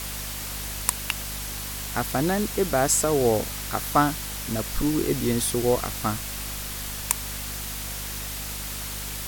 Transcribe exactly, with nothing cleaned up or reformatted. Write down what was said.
Afanan ebaasa wɔ afa na puw ebien nso wɔ afa.